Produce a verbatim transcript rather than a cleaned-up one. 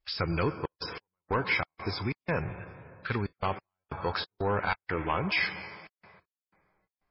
some notebooks for my workshop this weekend. Could we stop by the bookstore after lunch?